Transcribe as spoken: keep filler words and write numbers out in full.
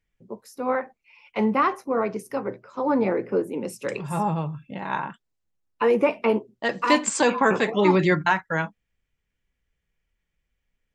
bookstore. And that's where I discovered Culinary Cozy Mysteries. Oh, yeah. I mean, they, and it fits I, so perfectly with your background.